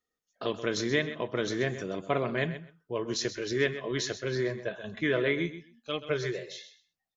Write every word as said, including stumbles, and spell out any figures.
El president o presidenta del Parlament o el vicepresident o vicepresidenta en qui delegui que el presideix.